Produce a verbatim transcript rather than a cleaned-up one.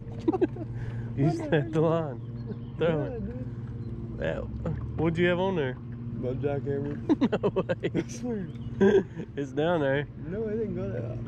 You snapped the line. Throw yeah, it. That, what'd you have on there? My jackhammer. No way. I swear. It's down there. No, it didn't go there.